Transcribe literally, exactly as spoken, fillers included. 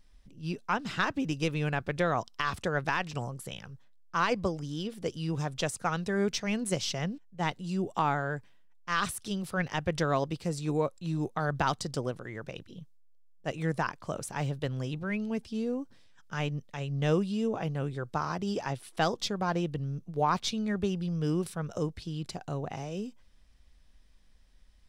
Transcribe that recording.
You, I'm happy to give you an epidural after a vaginal exam. I believe that you have just gone through a transition, that you are asking for an epidural because you are, you are about to deliver your baby, that you're that close. I have been laboring with you. I, I know you. I know your body. I've felt your body. I've been watching your baby move from O P to O A.